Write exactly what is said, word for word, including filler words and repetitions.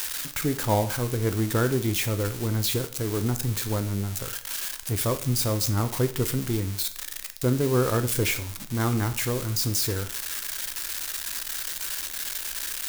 to recall how they had regarded each other when as yet they were nothing to one another. They felt themselves now quite different beings. Then they were artificial, now natural and sincere.